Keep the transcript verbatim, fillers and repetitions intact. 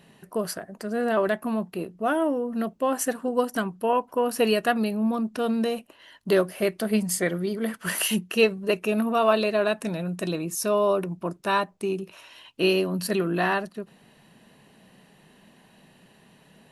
cosa. Entonces ahora como que, wow, no puedo hacer jugos tampoco. Sería también un montón de, de objetos inservibles porque ¿qué- ¿de qué nos va a valer ahora tener un televisor, un portátil, eh, un celular? Yo-